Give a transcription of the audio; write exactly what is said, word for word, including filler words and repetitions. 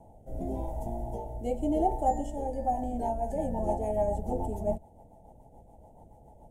দেখে নিলেন কত সহজে বানিয়ে নেওয়া যায় এই মজার রাজভোগ কিংবা